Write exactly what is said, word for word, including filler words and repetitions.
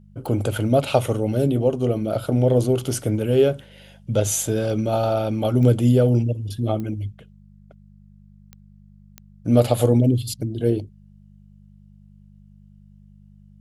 كنت في المتحف الروماني برضو لما آخر مرة زرت اسكندرية. بس آه، ما المعلومة دي أول مرة أسمعها منك. المتحف الروماني في اسكندرية.